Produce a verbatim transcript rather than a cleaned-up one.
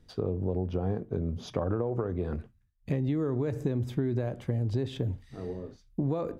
of Little Giant and started over again. And you were with them through that transition. I was. What